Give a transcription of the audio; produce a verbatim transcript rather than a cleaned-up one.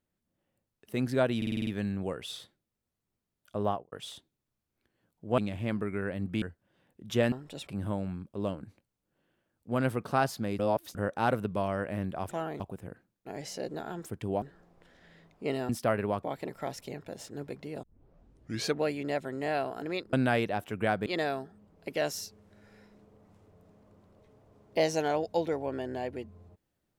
things got even worse. A lot worse. Wanting a hamburger and beer, Jen just walking home alone. One of her classmates offered her out of the bar and offered to walk with her. I said, no, I'm for to walk. You know, and started walk- walking across campus. No big deal. You said, well, you never know. I mean, one night after grabbing, you know, I guess as an older woman, I would